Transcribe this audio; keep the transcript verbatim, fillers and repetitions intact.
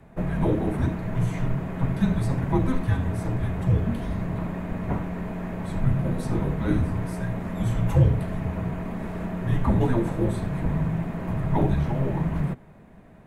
Non, en fait, monsieur, le thème ne s'appelle pas tel quel, il s'appelait Tonky. C'est plus français à l'anglaise, c'est monsieur Tonky. Mais comme on est en France, et que la plupart des gens